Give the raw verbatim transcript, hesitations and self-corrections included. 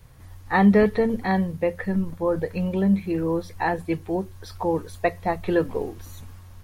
Anderton and Beckham were the England heroes as they both scored spectacular goals.